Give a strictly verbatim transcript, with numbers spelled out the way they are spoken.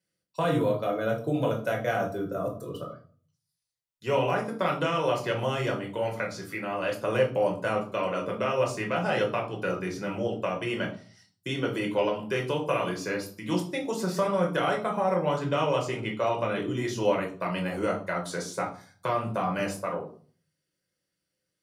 hajuakaan vielä, että kummalle tämä kääntyy tämä ottelusarja. Joo, laitetaan Dallas ja Miami konferenssifinaaleista lepoon tältä kaudelta. Dallasia vähän jo taputeltiin sinne multaan viime, viime viikolla, mutta ei totaalisesti. Just niin kuin sä sanoit, ja aika harvoin se Dallasinkin kaltainen ylisuorittaminen hyökkäyksessä kantaa mestaruutta.